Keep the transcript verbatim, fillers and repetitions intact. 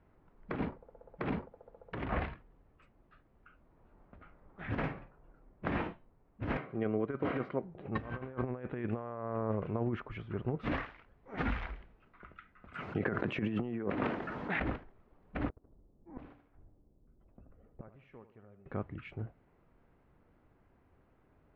Не, ну вот это вот я слаб... Надо, наверное, на этой, на, на вышку сейчас вернуться. И как-то через нее. Так, еще керамика, отлично.